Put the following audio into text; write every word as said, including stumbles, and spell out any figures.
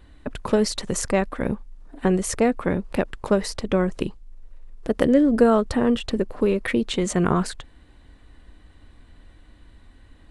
kept close to the Scarecrow, and the Scarecrow kept close to Dorothy. But the little girl turned to the queer creatures and asked,